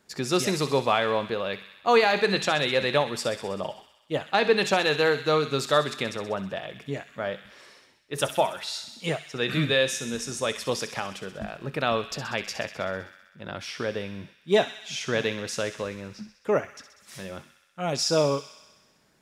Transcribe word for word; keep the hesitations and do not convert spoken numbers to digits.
Because those yes. things will go viral and be like, oh yeah, I've been to China. Yeah, they don't recycle at all. Yeah. I've been to China. They're, those garbage cans are one bag. Yeah. Right? It's a farce. Yeah. So they do this, and this is like supposed to counter that. Look at how high tech our, you know, shredding. Yeah. Shredding recycling is. Correct. Anyway. All right. So